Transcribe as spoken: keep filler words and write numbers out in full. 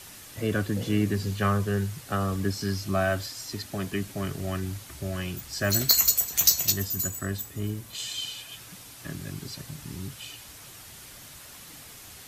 Hey Doctor G, this is Jonathan. Um, this is Labs six point three point one point seven, and this is the first page, and then the second page.